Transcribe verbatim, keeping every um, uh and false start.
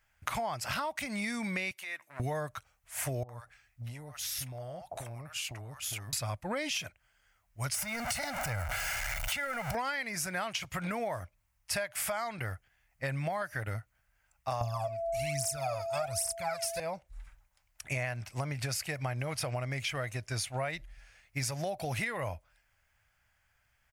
Cons. How can you make it work for your small corner store service operation? What's the intent there? Kieran O'Brien, he's an entrepreneur, tech founder, and marketer. Um, he's uh, out of Scottsdale. And let me just get my notes. I want to make sure I get this right. He's a local hero.